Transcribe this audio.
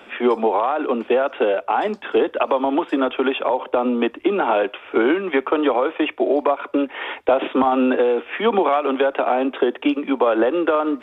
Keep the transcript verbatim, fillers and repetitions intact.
für Moral und Werte eintritt, aber man muss sie natürlich auch dann mit Inhalt füllen. Wir können ja häufig beobachten, dass man äh, für Moral und Werte eintritt gegenüber Ländern,